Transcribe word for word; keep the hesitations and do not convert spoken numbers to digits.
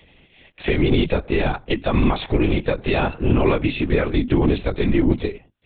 feminitatea eta maskulinitatea nola bizi behar ditugun esaten digute.